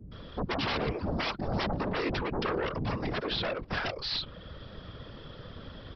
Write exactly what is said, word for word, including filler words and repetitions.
The train walked through the bay to a door upon the other side of the house.